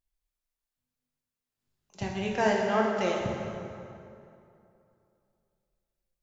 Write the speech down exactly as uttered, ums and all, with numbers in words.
De América del Norte.